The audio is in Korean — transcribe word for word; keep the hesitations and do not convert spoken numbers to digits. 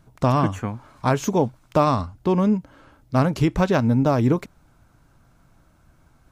없다. 그렇죠. 알 수가 없다. 또는 나는 개입하지 않는다. 이렇게